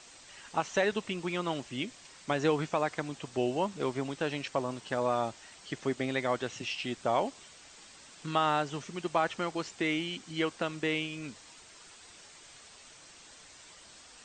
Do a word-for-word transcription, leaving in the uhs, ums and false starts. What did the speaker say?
A série do Pinguim eu não vi, mas eu ouvi falar que é muito boa. Eu ouvi muita gente falando que ela que foi bem legal de assistir e tal. Mas o filme do Batman eu gostei e eu também